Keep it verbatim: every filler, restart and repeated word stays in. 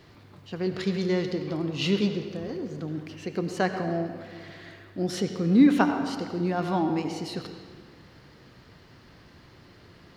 J'avais le privilège d'être dans le jury de thèse, donc c'est comme ça qu'on on s'est connus. Enfin, on s'était connus avant, mais c'est surtout